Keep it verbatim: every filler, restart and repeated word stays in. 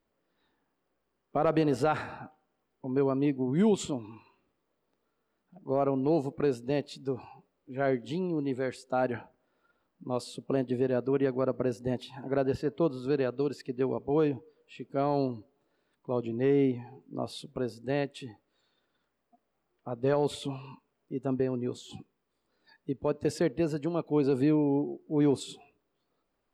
Parabenizar o meu amigo Wilson, agora o novo presidente do Jardim Universitário, nosso suplente de vereador e agora presidente. Agradecer a todos os vereadores que deu apoio, Chicão, Claudinei, nosso presidente, Adelso e também o Nilson. E pode ter certeza de uma coisa, viu, Wilson?